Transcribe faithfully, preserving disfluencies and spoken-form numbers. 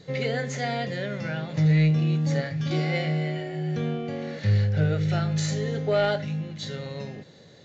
片才能让回忆展颜，何妨痴话林中。